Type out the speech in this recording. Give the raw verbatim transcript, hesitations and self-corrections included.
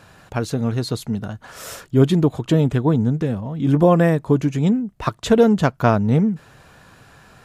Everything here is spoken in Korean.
발생을 했었습니다. 여진도 걱정이 되고 있는데요. 일본에 거주 중인 박철현 작가님,